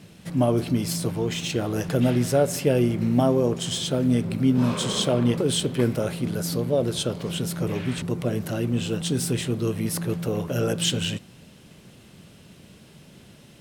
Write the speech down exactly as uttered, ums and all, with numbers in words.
w małych miejscowości, ale kanalizacja i małe oczyszczalnie, gminne oczyszczalnie to jest pięta achillesowa, ale trzeba to wszystko robić, bo pamiętajmy, że czyste środowisko to lepsze życie.